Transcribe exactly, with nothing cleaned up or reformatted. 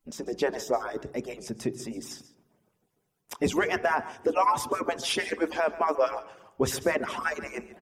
into the genocide against the Tutsis. It's written that the last moments shared with her mother were spent hiding